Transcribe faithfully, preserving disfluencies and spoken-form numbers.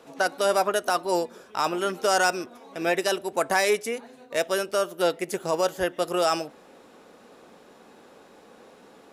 रक्ताक्त होगा फल ताको एम्बुलेंस द्वारा मेडिकल को पठाई एपर्यंत किसी खबर से पाखु आम